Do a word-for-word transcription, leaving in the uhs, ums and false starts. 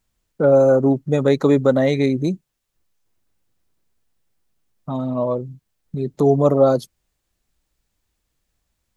अ, रूप में भाई कभी बनाई गई थी। हाँ, और ये तोमर राज।